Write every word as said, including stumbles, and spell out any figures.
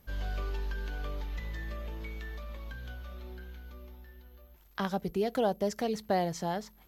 Αγαπητοί ακροατές, καλησπέρα σας.